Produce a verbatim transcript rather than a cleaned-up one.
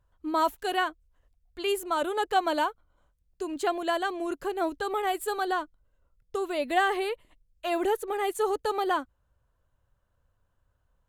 माफ करा. प्लीज मारू नका मला. तुमच्या मुलाला मूर्ख नव्हतं म्हणायचं मला. तो वेगळा आहे एवढंच म्हणायचं होतं मला.